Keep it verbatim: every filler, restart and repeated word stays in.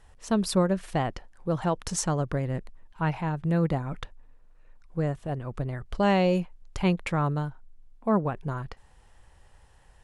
Some sort of fete will help to celebrate it, I have no doubt, with an open-air play, tank drama, or whatnot.